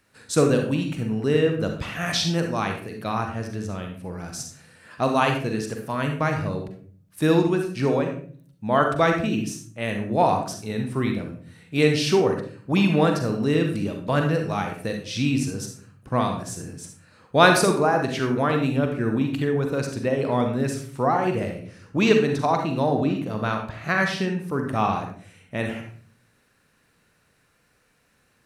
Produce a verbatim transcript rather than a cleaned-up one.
so that we can live the passionate life that God has designed for us. A life that is defined by hope, filled with joy, marked by peace, and walks in freedom. In short, we want to live the abundant life that Jesus promises. Well, I'm so glad that you're winding up your week here with us today on this Friday. We have been talking all week about passion for God and